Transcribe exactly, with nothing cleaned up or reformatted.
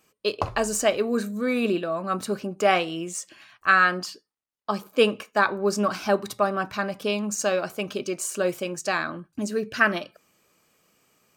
it, as I say, it was really long. I'm talking days. And I think that was not helped by my panicking. So I think it did slow things down. As we panic,